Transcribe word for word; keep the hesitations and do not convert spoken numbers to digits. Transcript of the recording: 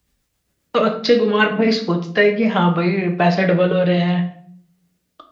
तो अक्षय कुमार भाई सोचता है कि हाँ भाई पैसे डबल हो रहे हैं।